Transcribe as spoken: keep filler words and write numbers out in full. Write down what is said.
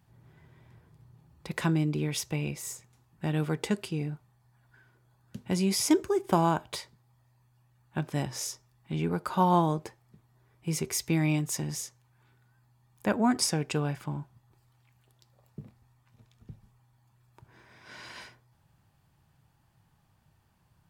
to come into your space that overtook you as you simply thought of this, as you recalled these experiences that weren't so joyful.